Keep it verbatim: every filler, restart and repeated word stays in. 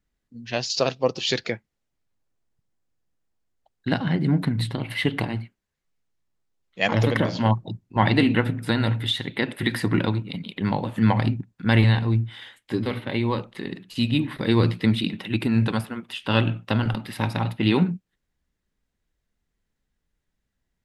مش عايز تشتغل برضه في شركة؟ لا عادي، ممكن تشتغل في شركة عادي. يعني على انت فكرة بالنسبة. مواعيد مواعيد الجرافيك ديزاينر في الشركات فليكسيبل قوي، يعني المو... المواعيد مرنة قوي. تقدر في أي وقت تيجي وفي أي وقت تمشي. أنت ليك إن أنت مثلا بتشتغل تمن أو تسع ساعات في اليوم.